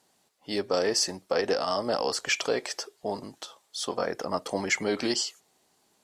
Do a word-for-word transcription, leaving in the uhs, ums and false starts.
Hierbei sind beide Arme ausgestreckt und, soweit anatomisch möglich,